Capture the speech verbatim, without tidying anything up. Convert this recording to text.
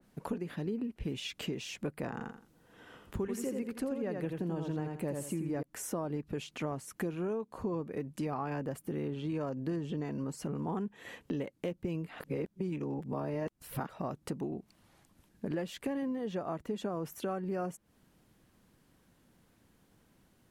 کوردی خلیل پیشکش بکه. پلیس ویکتوریا گرتن آجنک سی و یک سالی پشت راست کرد که به ادعای دسترسی دو جنین مسلمان لپینگ بیلو باید فقط بود. لشکر ارتش استرالیا